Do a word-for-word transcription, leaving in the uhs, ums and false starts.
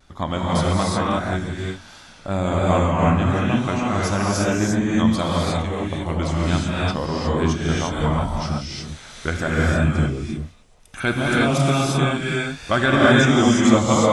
کامل مسائل مسائل حالا نمیدونم خواهش کنم سر مسئله نمیدونم زمان که به زودی هم چهار رو روش اعلام کنم بهتره خدمت ارز کنم که و اگر این